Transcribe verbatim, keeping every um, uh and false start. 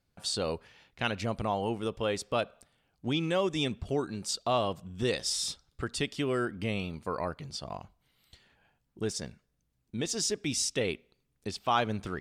so kind of jumping all over the place. But we know the importance of this particular game for Arkansas. Listen, Mississippi State is five and three.